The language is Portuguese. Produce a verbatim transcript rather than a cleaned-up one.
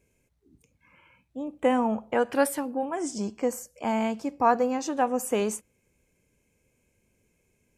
Então, eu trouxe algumas dicas é, que podem ajudar vocês